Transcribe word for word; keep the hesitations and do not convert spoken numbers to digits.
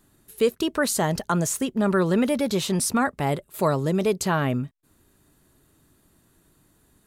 fifty percent on the Sleep Number limited edition smart bed for a limited time.